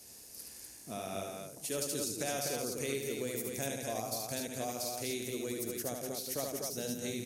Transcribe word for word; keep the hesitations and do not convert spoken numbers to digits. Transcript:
Uh, just as the Passover paved the way for Pentecost, Pentecost paved the way for trumpets, trumpets then paved